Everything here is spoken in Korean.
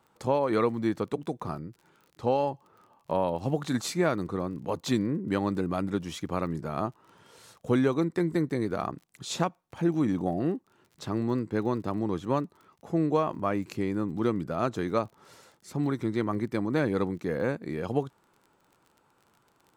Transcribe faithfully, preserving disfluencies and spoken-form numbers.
더 여러분들이 더 똑똑한, 더 어, 허벅지를 치게 하는 그런 멋진 명언들 만들어주시기 바랍니다. 권력은 땡땡땡이다. 샵 팔구일공, 장문 백 원, 단문 오십 원, 콩과 마이케이는 무료입니다. 저희가 선물이 굉장히 많기 때문에 여러분께 예, 허벅지